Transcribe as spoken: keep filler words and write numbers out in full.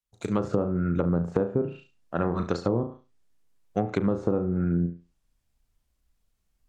ممكن مثلا لما نسافر أنا وأنت سوا، ممكن مثلا